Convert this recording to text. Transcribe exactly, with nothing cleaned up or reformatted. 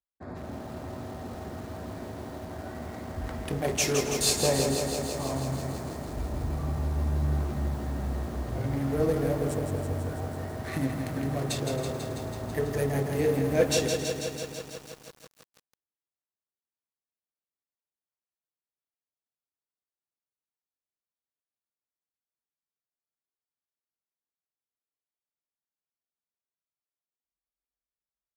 to make sure it would stay. Um, I mean, really, that was pretty much uh, everything I did in a nutshell.